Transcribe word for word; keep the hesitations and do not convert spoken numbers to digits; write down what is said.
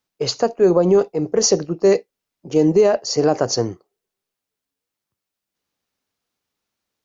Estatuek baino enpresek dute jendea zelatatzen.